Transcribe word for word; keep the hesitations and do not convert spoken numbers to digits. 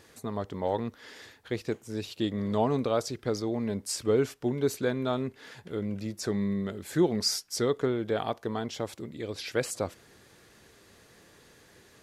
Heute Morgen richtet sich gegen neununddreißig Personen in zwölf Bundesländern, die zum Führungszirkel der Artgemeinschaft und ihres Schwester